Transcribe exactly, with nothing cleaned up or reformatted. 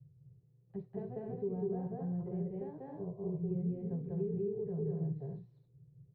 Estava situada a la dreta o orient del riu Orontes.